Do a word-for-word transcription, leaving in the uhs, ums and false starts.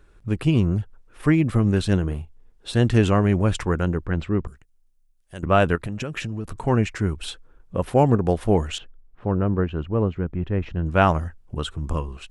The king, freed from this enemy, sent his army westward under Prince Rupert, and by their conjunction with the Cornish troops, a formidable force, for numbers as well as reputation and valor, was composed.